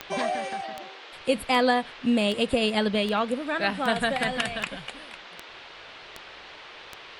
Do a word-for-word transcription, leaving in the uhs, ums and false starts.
It's Ella Mai, aka Ella Bay. Y'all give a round of applause for Ella Mai.